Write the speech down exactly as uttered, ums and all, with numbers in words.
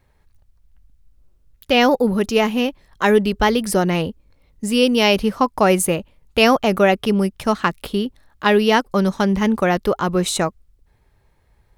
তেওঁ উভতি আহে আৰু দীপালিক জনায়, যিয়ে ন্যায়াধীশক কয় যে তেওঁ এগৰাকী মুখ্য সাক্ষী আৰু ইয়াক অনুসন্ধান কৰাটো আৱশ্যক।